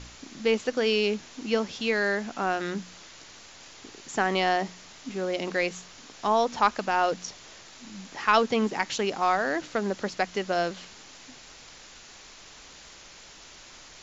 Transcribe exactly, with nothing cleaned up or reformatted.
basically you'll hear um, Sonia, Julia, and Grace all talk about how things actually are from the perspective of